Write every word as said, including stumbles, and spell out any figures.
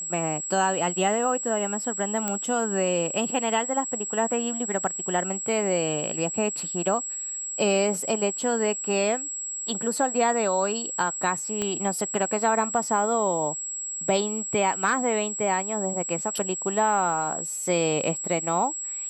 Me, todavía, al día de hoy todavía me sorprende mucho de, en general de las películas de Ghibli, pero particularmente de El viaje de Chihiro, es el hecho de que incluso al día de hoy, a casi, no sé, creo que ya habrán pasado veinte a- más de veinte años desde que esa película se estrenó